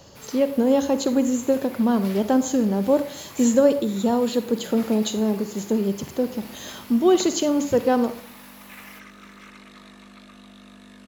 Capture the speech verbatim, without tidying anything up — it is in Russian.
Свет, ну я хочу быть звездой, как мама. Я танцую набор звездой, и я уже потихоньку начинаю быть звездой. Я тиктокер. Больше, чем инстаграм.